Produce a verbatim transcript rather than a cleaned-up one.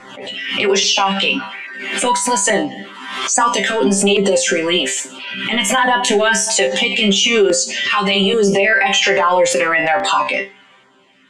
It was shocking. Folks, listen. South Dakotans need this relief. And it's not up to us to pick and choose how they use their extra dollars that are in their pocket.